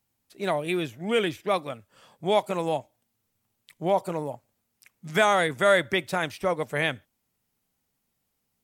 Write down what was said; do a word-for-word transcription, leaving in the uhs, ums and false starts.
You know, he was really struggling, walking along, walking along. Very, very big time struggle for him.